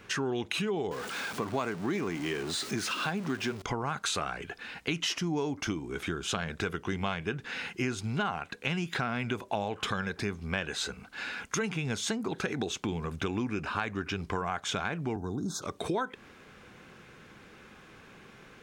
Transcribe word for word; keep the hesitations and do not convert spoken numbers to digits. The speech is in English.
natural cure. But what it really is, is hydrogen peroxide. H two O two, if you're scientifically minded, is not any kind of alternative medicine. Drinking a single tablespoon of diluted hydrogen peroxide will release a quart